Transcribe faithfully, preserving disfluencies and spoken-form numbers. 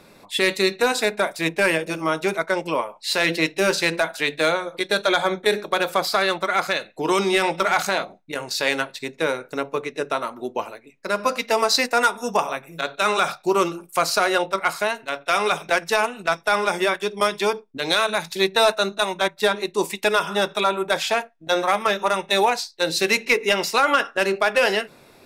Saya cerita, saya tak cerita, Ya'juj Ma'juj akan keluar. Saya cerita, saya tak cerita, kita telah hampir kepada fasa yang terakhir, kurun yang terakhir. Yang saya nak cerita, kenapa kita tak nak berubah lagi? Kenapa kita masih tak nak berubah lagi? Datanglah kurun fasa yang terakhir, datanglah Dajjal, datanglah Ya'juj Ma'juj. Dengarlah cerita tentang Dajjal itu, fitnahnya terlalu dahsyat dan ramai orang tewas dan sedikit yang selamat daripadanya.